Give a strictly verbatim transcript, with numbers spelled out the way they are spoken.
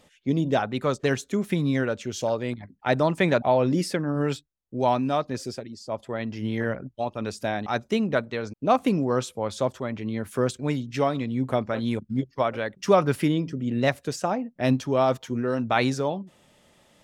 You need that because there's two things here that you're solving. I don't think that our listeners who are not necessarily software engineer won't understand. I think that there's nothing worse for a software engineer first when you join a new company or new project to have the feeling to be left aside and to have to learn by his own.